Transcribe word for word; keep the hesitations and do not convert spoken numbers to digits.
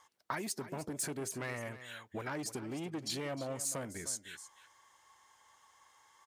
I used to bump into this man when I used to leave the gym on Sundays.